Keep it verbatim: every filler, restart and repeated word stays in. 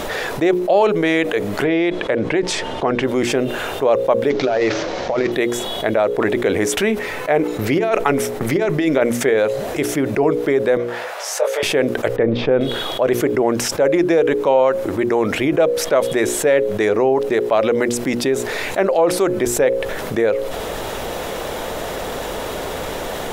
They've all made a great and rich contribution to our public life, politics, and our political history. And we are, we are being unfair if we don't pay them sufficient attention, or if we don't study their record, if we don't read up stuff they said, they wrote, their parliament speeches, and also dissect their